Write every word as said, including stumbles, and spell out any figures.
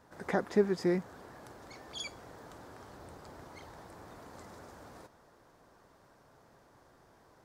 the captivity.